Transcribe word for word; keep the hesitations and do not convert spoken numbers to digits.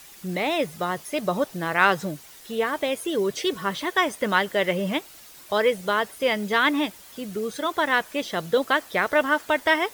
मैं इस बात से बहुत नाराज हूँ कि आप ऐसी ओछी भाषा का इस्तेमाल कर रहे हैं और इस बात से अनजान हैं कि दूसरों पर आपके शब्दों का क्या प्रभाव पड़ता है।